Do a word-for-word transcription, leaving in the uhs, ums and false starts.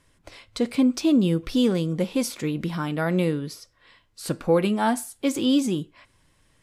to continue peeling the history behind our news. Supporting us is easy.